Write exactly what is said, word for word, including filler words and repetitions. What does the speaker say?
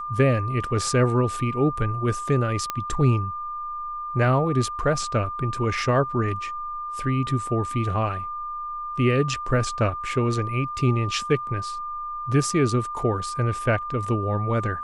Then it was several feet open with thin ice between. Now it is pressed up into a sharp ridge, three to four feet high. The edge pressed up shows an eighteen-inch thickness. This is, of course, an effect of the warm weather.